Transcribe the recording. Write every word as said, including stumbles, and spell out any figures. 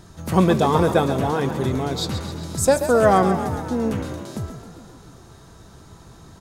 From Madonna down the line, pretty much. Except for, um... Hmm.